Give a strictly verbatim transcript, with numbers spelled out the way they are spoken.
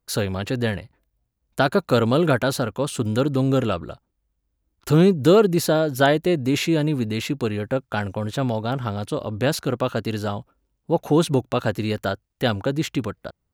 सैमाचें देणें. ताका करमल घाटासारको सुंदर दोंगर लाबला. थंय दर दिसा जायते देशी आनी विदेशी पर्यटक काणकोणच्या मोगान हांगाचो अभ्यास करपाखातीर जावं, वा खोस भोगपाखातीर येतात तें आमकां दिश्टी पडटा.